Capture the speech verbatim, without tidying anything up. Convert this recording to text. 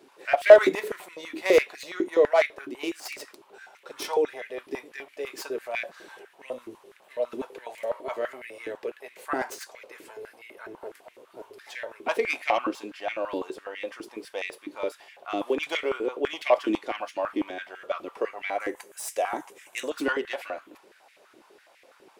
Uh, very different from the U K, because you, you're right, the, the agencies control here. They, they, they, they sort of uh, run run the whip over, over everybody here, but in France it's quite different, and, and, and, and Germany. I think e-commerce in general is a very interesting space, because uh, when you go to when you talk to an e-commerce marketing manager about their programmatic stack, it looks very different.